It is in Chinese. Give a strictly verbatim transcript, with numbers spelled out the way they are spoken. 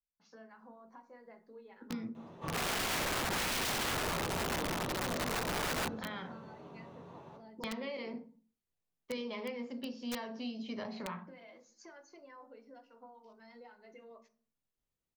是，然后他现在在读研嘛。嗯。啊。应该是考完了。两个人。对，两个人是必须要聚一聚的，是吧？对，像去年我回去的时候，我们两个就